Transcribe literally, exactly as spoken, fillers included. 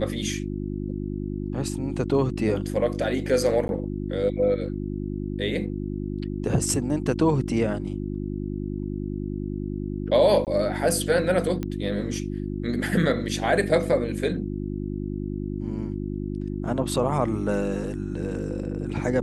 مفيش. تحس ان انت تهت يعني. واتفرجت عليه كذا مرة. آه ايه. تحس ان انت تهت يعني. اه حاسس فعلا ان انا تهت يعني مش م- مش عارف هفهم الفيلم. مم. انا بصراحة ال ال الحاجة